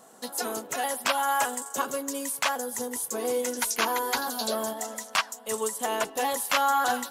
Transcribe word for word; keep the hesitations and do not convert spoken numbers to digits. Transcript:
Time passed by, popping these bottles and spraying in the sky. It was half past five.